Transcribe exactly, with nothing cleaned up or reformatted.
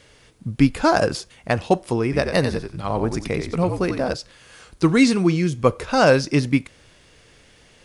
Because, and hopefully that ends it. Not always the case, but hopefully it does. The reason we use because is because